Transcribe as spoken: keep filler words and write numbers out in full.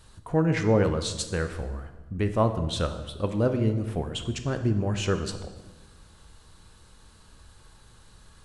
Cornish royalists, therefore, bethought themselves of levying a force which might be more serviceable.